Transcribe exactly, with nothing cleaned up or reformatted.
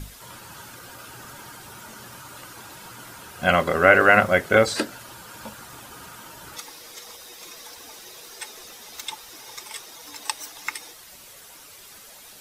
And I'll go right around it like this.